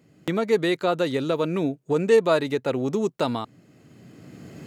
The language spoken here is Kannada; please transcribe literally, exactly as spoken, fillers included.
ನಿಮಗೆ ಬೇಕಾದ ಎಲ್ಲವನ್ನೂ ಒಂದೇ ಬಾರಿಗೆ ತರುವುದು ಉತ್ತಮ.